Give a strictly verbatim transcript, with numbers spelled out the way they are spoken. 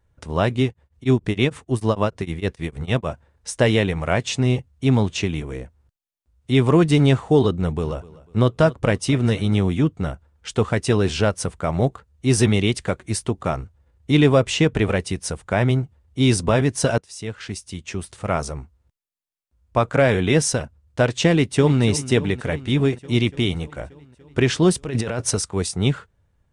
от влаги, и, уперев узловатые ветви в небо, стояли мрачные и молчаливые. И вроде не холодно было, но так противно и неуютно, что хотелось сжаться в комок и замереть как истукан, или вообще превратиться в камень и избавиться от всех шести чувств разом. По краю леса торчали темные стебли крапивы и репейника, пришлось продираться сквозь них,